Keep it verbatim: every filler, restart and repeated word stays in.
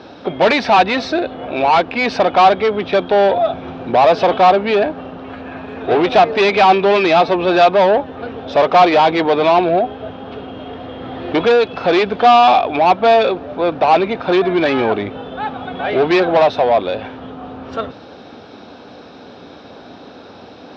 तो बड़ी साजिश वहाँ की सरकार के पीछे तो भारत सरकार भी है, वो भी चाहती है कि आंदोलन यहाँ सबसे ज़्यादा हो, सरकार यहाँ की बदनाम हो, क्योंकि खरीद का वहाँ पे धान की खरीद भी नहीं हो रही, वो भी एक बड़ा सवाल है सर।